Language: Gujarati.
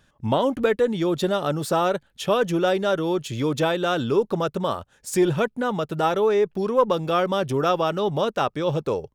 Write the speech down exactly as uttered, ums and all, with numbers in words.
માઉન્ટબેટન યોજના અનુસાર, છ જુલાઈના રોજ યોજાયેલા લોકમતમાં સિલ્હટના મતદારોએ પૂર્વ બંગાળમાં જોડાવાનો મત આપ્યો હતો.